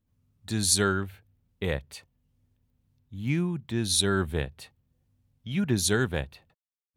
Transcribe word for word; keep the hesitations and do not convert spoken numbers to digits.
deserve it. You deserve it. You deserve it.